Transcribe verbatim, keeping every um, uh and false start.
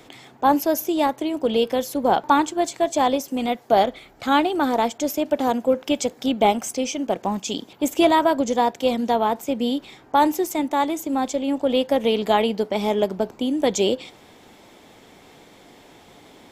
पाँच सौ अस्सी यात्रियों को लेकर सुबह पाँच बजकर चालीस मिनट पर ठाणे महाराष्ट्र से पठानकोट के चक्की बैंक स्टेशन पर पहुंची। इसके अलावा गुजरात के अहमदाबाद से भी पाँच सौ सैंतालीस हिमाचलियों को लेकर रेलगाड़ी दोपहर लगभग तीन बजे